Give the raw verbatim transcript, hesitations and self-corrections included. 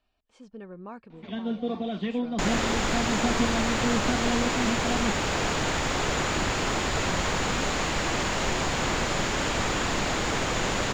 This has been a remarkably long el toro para la segunda